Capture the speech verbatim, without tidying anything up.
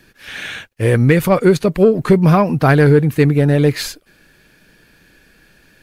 Med fra Østerbro, København. Dejligt at høre din stemme igen, Alex.